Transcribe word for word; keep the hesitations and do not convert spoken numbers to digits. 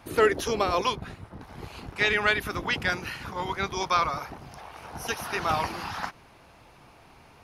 thirty-two mile loop, getting ready for the weekend where we're gonna do about a sixty mile loop.